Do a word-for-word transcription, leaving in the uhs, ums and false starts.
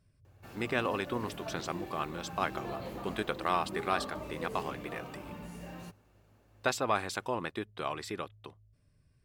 Miguel oli tunnustuksensa mukaan myös paikalla, kun tytöt raa'asti raiskattiin ja pahoinpideltiin. Tässä vaiheessa kolme tyttöä oli sidottu.